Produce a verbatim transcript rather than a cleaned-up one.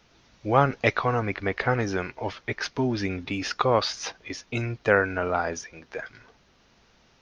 One economic mechanism of exposing these costs is internalizing them.